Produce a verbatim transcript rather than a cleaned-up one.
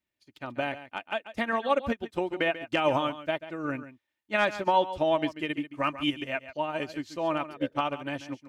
to come back. I, I, Tanner, a lot of people talk about the go-home factor and, you know, some old-timers get a bit grumpy about players who sign up to be part of a national